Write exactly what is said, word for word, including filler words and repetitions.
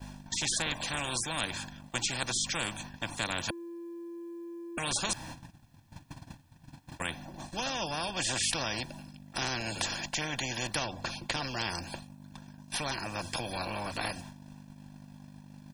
She saved Carol's life when she had a stroke and fell out of Carol's husband. Well, I was asleep and Judy the dog come round, flat of a paw like that.